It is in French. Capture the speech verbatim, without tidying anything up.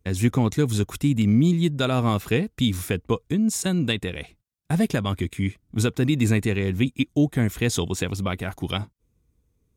À ce vieux compte-là vous a coûté des milliers de dollars en frais, puis vous ne faites pas une scène d'intérêt. Avec la banque Q, vous obtenez des intérêts élevés et aucun frais sur vos services bancaires courants.